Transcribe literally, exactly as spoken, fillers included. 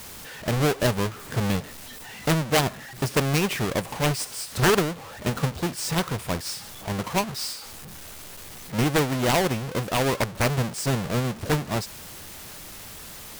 and will ever commit. And that is the nature of Christ's total and complete sacrifice on the cross. May the reality of our abundant sin only point us